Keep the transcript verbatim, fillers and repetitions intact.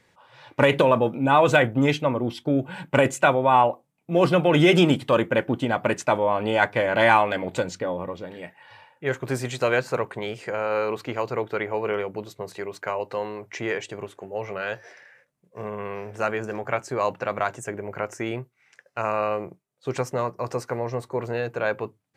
Preto, lebo naozaj v dnešnom Rusku predstavoval, možno bol jediný, ktorý pre Putina predstavoval nejaké reálne mocenské ohrozenie. Jožko, ty si čítal viacero kníh e, ruských autorov, ktorí hovorili o budúcnosti Ruska, o tom, či je ešte v Rusku možné mm, zaviesť demokraciu, alebo teda vrátiť sa k demokracii. E, súčasná otázka možno skôr znie, teda je po